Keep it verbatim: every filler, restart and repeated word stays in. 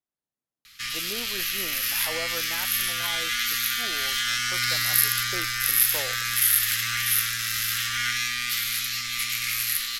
The new regime, however, nationalized the schools and put them under state control.